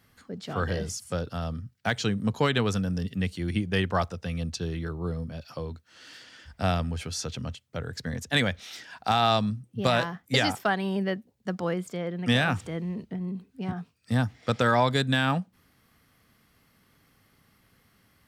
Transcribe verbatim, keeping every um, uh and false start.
with Jaundice. For his. But um, actually, McCoy wasn't in the N I C U. He, they brought the thing into your room at Hoag. Um, which was such a much better experience. Anyway, um, yeah. but yeah. It's just funny that the boys did and the yeah. girls didn't. And yeah. Yeah. But they're all good now.